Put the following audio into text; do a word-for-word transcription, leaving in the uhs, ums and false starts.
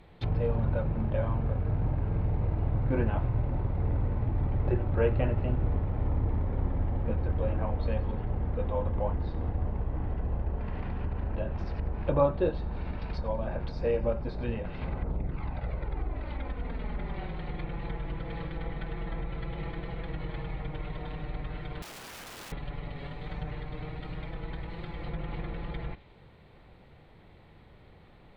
tail went up and down, but good enough. Didn't break anything. Got the plane home safely. Got all the points. That's about it. That's all I have to say about this video.